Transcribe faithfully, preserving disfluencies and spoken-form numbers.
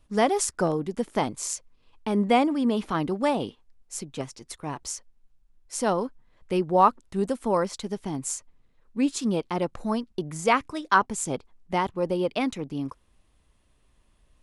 "Let us go to the fence, and then we may find a way," suggested Scraps. So they walked through the forest to the fence, reaching it at a point exactly opposite that where they had entered the enclosure.